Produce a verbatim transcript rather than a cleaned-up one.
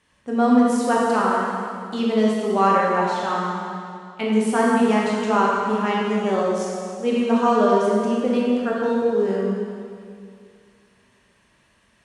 The moments swept on, even as the water rushed on, and the sun began to drop behind the hills, leaving the hollows in deepening purple gloom.